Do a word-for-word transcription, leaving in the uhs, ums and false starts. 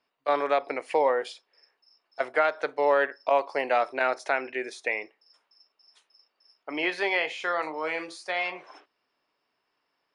bundled up into fours. I've got the board all cleaned off. Now it's time to do the stain. I'm using a Sherwin-Williams stain.